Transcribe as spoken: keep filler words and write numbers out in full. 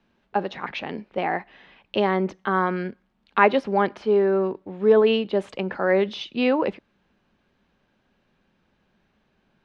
of attraction there. And um, I just want to really just encourage you, if